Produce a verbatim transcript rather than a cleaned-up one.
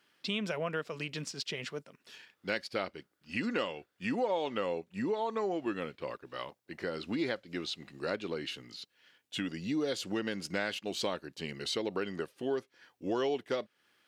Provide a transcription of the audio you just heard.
teams. I wonder if allegiance has changed with them. Next topic. You know, you all know, you all know what we're going to talk about, because we have to give some congratulations to the U S women's national soccer team. They're celebrating their fourth World Cup.